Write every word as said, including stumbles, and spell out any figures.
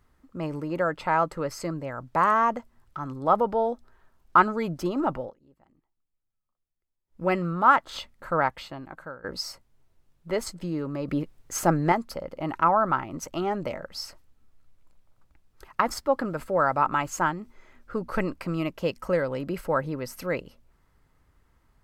may lead our child to assume they are bad, unlovable, unredeemable even. When much correction occurs, this view may be cemented in our minds and theirs. I've spoken before about my son who couldn't communicate clearly before he was three.